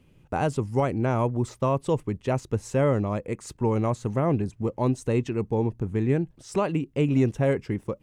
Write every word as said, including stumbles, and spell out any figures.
But as of right now, we'll start off with Jasper, Sarah and I exploring our surroundings. We're on stage at the Bournemouth Pavilion, slightly alien territory for